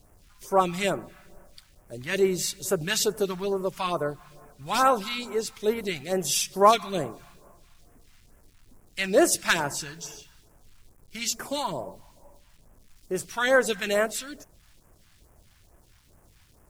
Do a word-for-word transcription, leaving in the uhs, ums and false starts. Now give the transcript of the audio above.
from him. And yet he's submissive to the will of the Father while he is pleading and struggling. In this passage, he's calm. His prayers have been answered.